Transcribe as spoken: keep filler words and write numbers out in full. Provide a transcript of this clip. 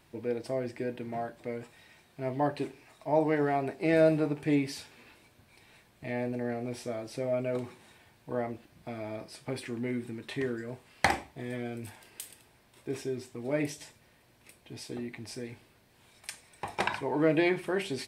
a little bit. It's always good to mark both. And I've marked it all the way around the end of the piece and then around this side, so I know where I'm uh, supposed to remove the material. And this is the waste, just so you can see. So what we're going to do first is